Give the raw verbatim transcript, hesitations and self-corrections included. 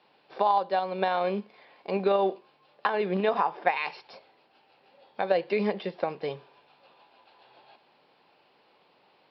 fall down the mountain and go, I don't even know how fast. Maybe like three hundred something.